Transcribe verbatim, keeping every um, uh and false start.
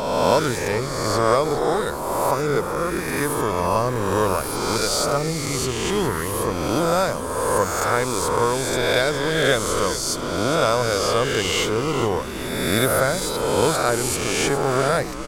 Day is around the corner. Find the perfect gift for the mom in your life with a stunning piece of jewelry from Blue Nile. From timeless pearls to dazzling gemstones, Blue Nile has something to adore. Need it fast? Most items can ship overnight.